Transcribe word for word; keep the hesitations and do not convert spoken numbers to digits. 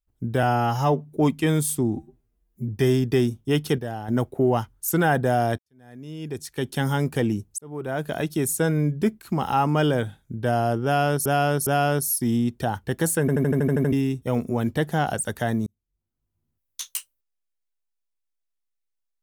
da haƙoƙinsu daidai yake da na kowa. Suna da tunani da cikakken hankali, saboda haka ake son duk mu'amalar da za, za, za su yi ta ta kasance ‘yan uwantaka a tsakani.